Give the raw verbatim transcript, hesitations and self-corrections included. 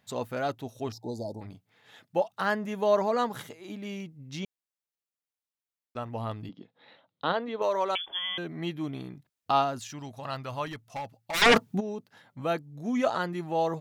مسافرت تو خوش گذرونی. با اندی وارهول هم خیلی جی با هم دیگه. اندی وارهول میدونین از شروع کننده های پاپ آرت بود و گویا اندی وارهول